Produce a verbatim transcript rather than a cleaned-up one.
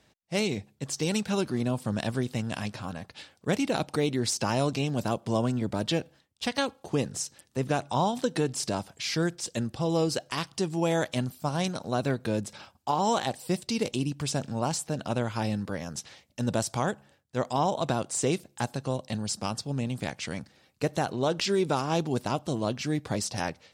Hey, it's Danny Pellegrino from Everything Iconic. Ready to upgrade your style game without blowing your budget? Check out Quince. They've got all the good stuff, shirts and polos, activewear, and fine leather goods, all at fifty to eighty percent less than other high-end brands. And the best part? They're all about safe, ethical, and responsible manufacturing. Get that luxury vibe without the luxury price tag.